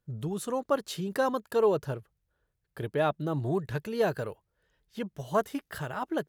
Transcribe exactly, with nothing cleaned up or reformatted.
दूसरों पर छींका मत करो अथर्व। कृपया अपना मुँह ढक लिया करो। ये बहुत ही खराब लगता है।